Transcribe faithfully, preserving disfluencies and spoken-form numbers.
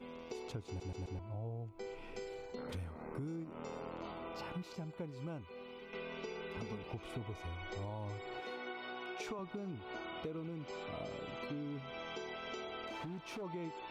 스쳐지는 어 그래요. 그 잠시 잠깐이지만 한번 곱씹어 보세요. 어, 추억은 때로는 어, 그, 그 추억의